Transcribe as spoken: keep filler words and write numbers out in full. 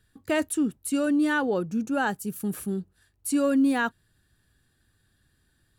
Kẹ́tù tí ó ní àwọ̀ dúdú àti funfun tí ó ní apá